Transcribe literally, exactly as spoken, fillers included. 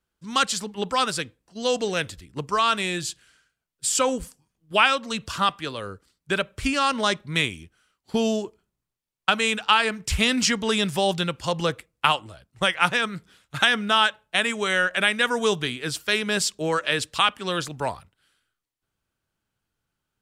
much as Le- LeBron is a global entity, LeBron is so wildly popular that a peon like me, who, I mean, I am tangibly involved in a public outlet. Like I am, I am not anywhere, and I never will be, as famous or as popular as LeBron.